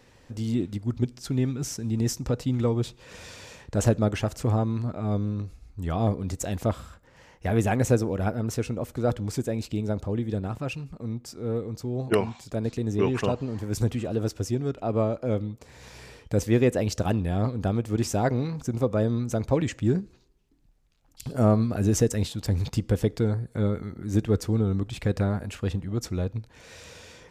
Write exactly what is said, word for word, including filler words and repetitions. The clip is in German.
die, die gut mitzunehmen ist in die nächsten Partien, glaube ich. Das halt mal geschafft zu haben. Ähm, ja, und jetzt einfach, ja, wir sagen das ja so, oder haben das ja schon oft gesagt, du musst jetzt eigentlich gegen Sankt Pauli wieder nachwaschen und, äh, und so ja. und dann eine kleine Serie ja, starten. Und wir wissen natürlich alle, was passieren wird, aber ähm, das wäre jetzt eigentlich dran, ja. Und damit würde ich sagen, sind wir beim Sankt Pauli-Spiel. Ähm, also ist jetzt eigentlich sozusagen die perfekte äh, Situation oder Möglichkeit, da entsprechend überzuleiten.